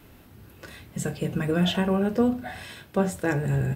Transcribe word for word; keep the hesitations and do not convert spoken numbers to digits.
Ez a két megvásárolható. Pasztellel